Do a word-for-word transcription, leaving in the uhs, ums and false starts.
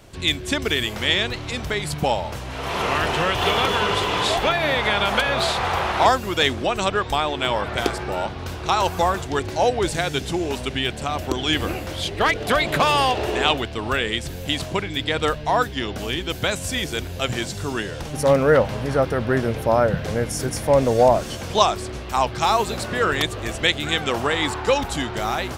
Intimidating man in baseball. Farnsworth delivers, swing and a miss. Armed with a one hundred mile an hour fastball, Kyle Farnsworth always had the tools to be a top reliever. Strike three call. Now with the Rays, he's putting together arguably the best season of his career. It's unreal. He's out there breathing fire, and it's it's fun to watch. Plus, how Kyle's experience is making him the Rays' go-to guy